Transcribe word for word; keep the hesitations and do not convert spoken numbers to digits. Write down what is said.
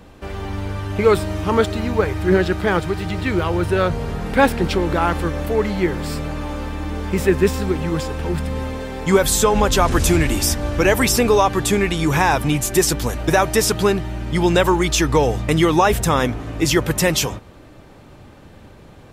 He goes, how much do you weigh? three hundred pounds. What did you do? I was a pest control guy for forty years. He says, this is what you were supposed to be. You have so much opportunities, but every single opportunity you have needs discipline. Without discipline, you will never reach your goal, and your lifetime is your potential.